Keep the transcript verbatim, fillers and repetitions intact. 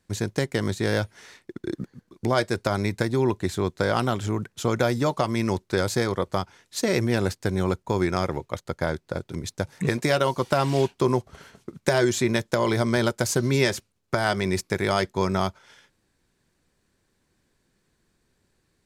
tekemisiä ja laitetaan niitä julkisuutta ja analysoidaan joka minuutti ja seurataan. Se ei mielestäni ole kovin arvokasta käyttäytymistä. En tiedä, onko tämä muuttunut täysin, että olihan meillä tässä mies pääministeri aikoinaan